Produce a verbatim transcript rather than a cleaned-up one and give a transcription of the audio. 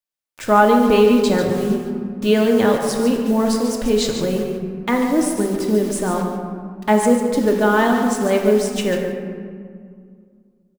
trotting baby gently, dealing out sweet morsels patiently, and whistling to himself, as if to beguile his labor's cheer.